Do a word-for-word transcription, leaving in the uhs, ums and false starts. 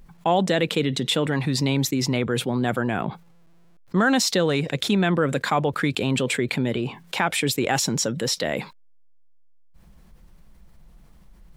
all dedicated to children whose names these neighbors will never know. Myrna Stilley, a key member of the Cobble Creek Angel Tree Committee, captures the essence of this day.